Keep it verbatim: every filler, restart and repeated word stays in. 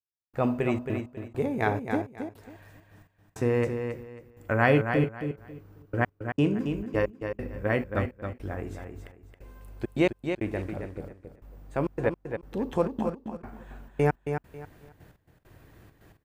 comparison के यहाँ से right right in right capillaries, तो ये ये रीजन समझ रहे, तो थोड़ा यहाँ